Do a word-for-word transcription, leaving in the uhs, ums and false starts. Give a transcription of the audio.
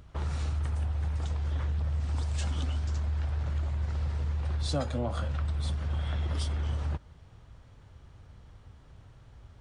جزاك الله خير.